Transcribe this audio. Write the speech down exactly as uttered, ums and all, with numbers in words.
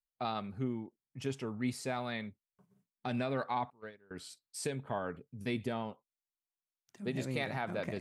um, who just are reselling another operator's SIM card, they don't, don't they just can't have that okay.